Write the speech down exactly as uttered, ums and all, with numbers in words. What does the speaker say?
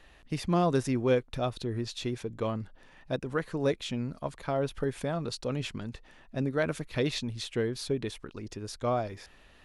He smiled as he worked after his chief had gone, at the recollection of Kara's profound astonishment and the gratification he strove so desperately to disguise.